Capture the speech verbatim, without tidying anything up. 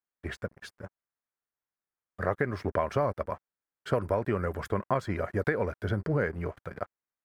edistämistä. Rakennuslupa on saatava. Se on valtioneuvoston asia ja te olette sen puheenjohtaja.